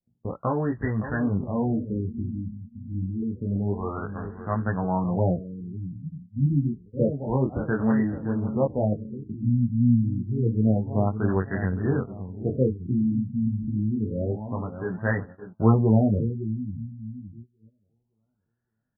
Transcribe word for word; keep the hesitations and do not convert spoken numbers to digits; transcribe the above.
But always being trained, always or something along the way. Because when you when you get that, you know exactly what you're going to do. Someone should say, where you at it?